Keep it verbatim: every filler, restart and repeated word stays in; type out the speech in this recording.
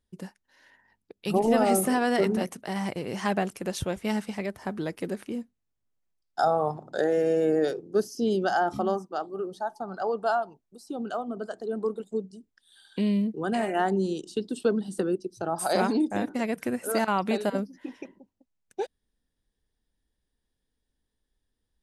ايه ده؟ الجديدة هو بحسها بدأت بقى كل تبقى ه- هبل كده شوية، فيها في حاجات هبلة كده فيها. اه آه، بصي بقى خلاص بقى بر... مش عارفه من اول بقى، بصي هو من اول ما بدأ تقريبا برج الحوت دي، امم. وانا يعني شلته شويه من حساباتي بصراحه صح، يعني. في حاجات كده تحسيها عبيطة أوي. خليني